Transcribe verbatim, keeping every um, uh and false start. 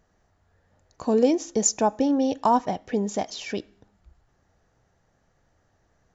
Collins IS dropping Me off At Prinsep Street